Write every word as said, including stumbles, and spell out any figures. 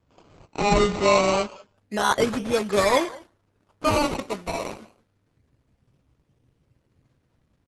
albo na H B O Go, to